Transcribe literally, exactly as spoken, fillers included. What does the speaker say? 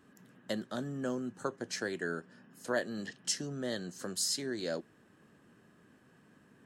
An unknown perpetrator threatened two men from Syria